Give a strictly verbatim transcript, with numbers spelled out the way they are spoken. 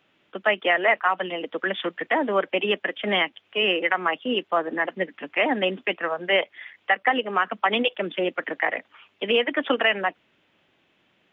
துப்பாக்கியால காவல் நிலையத்துக்குள்ள சுட்டுட்டு அது ஒரு பெரிய பிரச்சனைக்கு இடமாகி இப்போ அது நடந்துகிட்டு இருக்கு. அந்த இன்ஸ்பெக்டர் வந்து தற்காலிகமாக பணி நீக்கம் செய்யப்பட்டிருக்காரு. இது எதுக்கு சொல்றேன்னா,